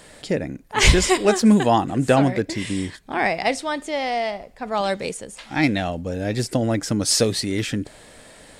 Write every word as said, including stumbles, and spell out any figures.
Kidding. Just let's move on. I'm done with the T V. All right. I just want to cover all our bases. I know, but I just don't like some association.